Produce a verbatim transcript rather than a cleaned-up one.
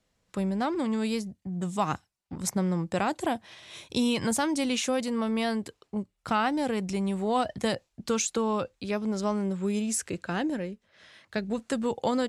по именам, но у него есть два в основном оператора. И на самом деле еще один момент камеры для него — это то, что я бы назвала, наверное, вуэристской камерой. Как будто бы он